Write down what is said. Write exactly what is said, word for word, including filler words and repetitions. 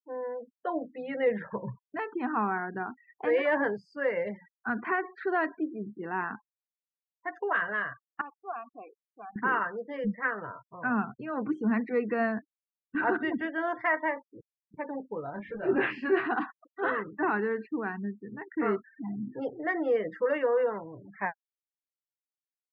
嗯，逗逼那种。那挺好玩的，嘴也很碎。啊，他出到第几集了？他出完了。啊，出完可以，出完可以。啊，你可以看了。嗯，嗯因为我不喜欢追更。啊，对，追更太太太痛苦了，是的。是的，是的。嗯，最好就是出完的剧，那可以看一个。你那你除了游泳还